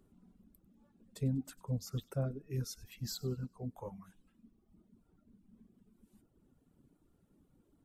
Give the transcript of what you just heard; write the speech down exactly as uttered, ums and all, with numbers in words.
Tente consertar essa fissura com cola.